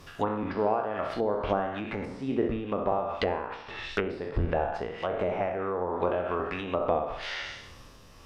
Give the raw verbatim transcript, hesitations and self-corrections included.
When you draw it in a floor plan, you can see the beam above dashed. Basically, that's it, like a header or whatever beam above.